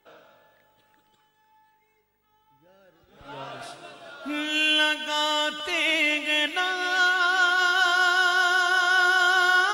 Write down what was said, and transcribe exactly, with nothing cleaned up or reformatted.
लगाते हैं ना